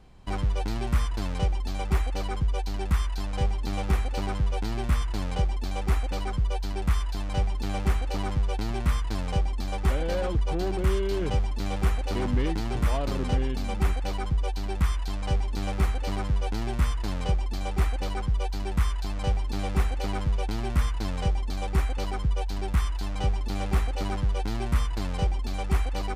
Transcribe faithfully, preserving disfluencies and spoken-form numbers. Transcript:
Välkommen till minkfarmen.